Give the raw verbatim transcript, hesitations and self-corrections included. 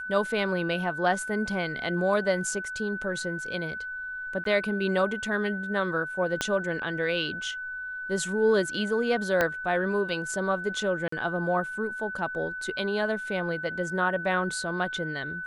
No family may have less than ten and more than sixteen persons in it, but there can be no determined number for the children under age. This rule is easily observed by removing some of the children of a more fruitful couple to any other family that does not abound so much in them.